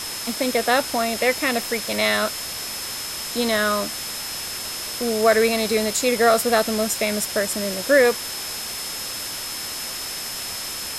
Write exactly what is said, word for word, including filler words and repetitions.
I think at that point, they're kind of freaking out. You know, what are we going to do in the Cheetah Girls without the most famous person in the group?